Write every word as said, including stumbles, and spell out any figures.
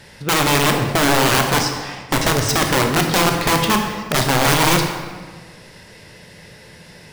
It's been available for your office in Tennessee for a weekend coaching as well as